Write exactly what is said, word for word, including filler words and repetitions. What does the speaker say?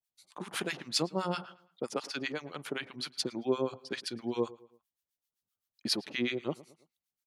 Gut, vielleicht im Sommer, dann sagst du dir irgendwann vielleicht um siebzehn Uhr, sechzehn Uhr ist okay, ne?